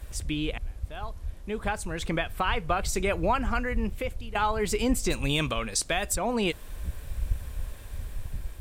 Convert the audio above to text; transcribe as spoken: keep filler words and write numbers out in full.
S B N F L. New customers can bet five bucks to get one hundred fifty dollars instantly in bonus bets. Only